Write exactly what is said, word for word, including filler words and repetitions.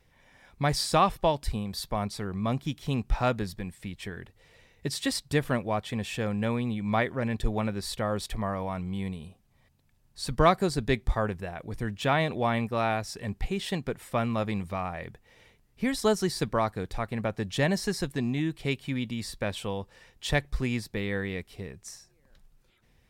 My softball team sponsor, Monkey King Pub, has been featured. It's just different watching a show knowing you might run into one of the stars tomorrow on Muni. Sbrocco's a big part of that, with her giant wine glass and patient but fun-loving vibe. Here's Leslie Sbrocco talking about the genesis of the new K Q E D special, Check Please Bay Area Kids.